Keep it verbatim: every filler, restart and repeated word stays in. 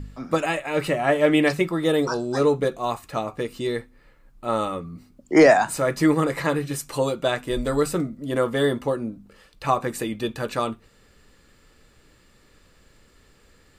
But I okay, I, I mean, I think we're getting a little bit off topic here. Um, yeah. So I do want to kind of just pull it back in. There were some, you know, very important topics that you did touch on.